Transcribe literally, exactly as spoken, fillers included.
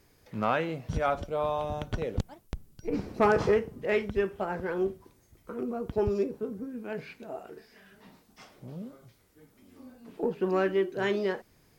Nei, jeg er fra Telemark. Et par, et eldrepar, han, han var kommet på Gullbergsdal. Mm. Og så var det et annet